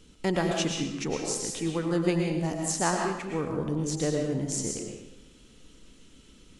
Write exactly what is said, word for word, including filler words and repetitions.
And I should rejoice that you were living in that savage world instead of in a city.